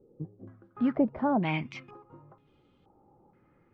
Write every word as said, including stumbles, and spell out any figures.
You could comment.